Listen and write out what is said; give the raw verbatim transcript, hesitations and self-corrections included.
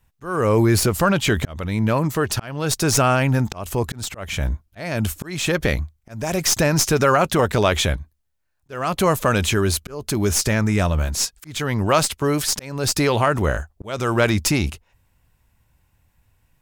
Burrow is a furniture company known for timeless design and thoughtful construction, and free shipping, and that extends to their outdoor collection. Their outdoor furniture is built to withstand the elements, featuring rust-proof stainless steel hardware, weather-ready teak,